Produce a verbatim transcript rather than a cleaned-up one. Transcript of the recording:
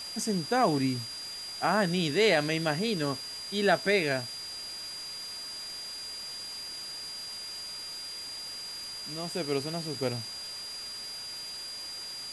Centauri. Ah, ni idea, me imagino. Y la pega. No sé, pero suena súper.